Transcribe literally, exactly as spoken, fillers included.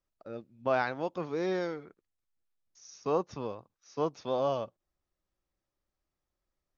ما يعني موقف ايه؟ صدفة صدفة اه.